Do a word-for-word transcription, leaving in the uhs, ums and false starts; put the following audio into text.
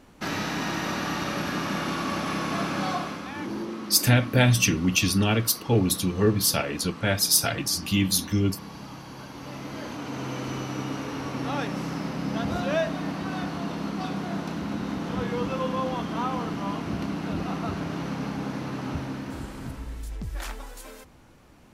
Steppe pasture which is not exposed to herbicides or pesticides gives good